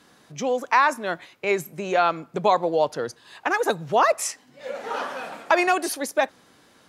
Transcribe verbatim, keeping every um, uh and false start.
Jules Asner is the, um, the Barbara Walters. And I was like, what? I mean, no disrespect.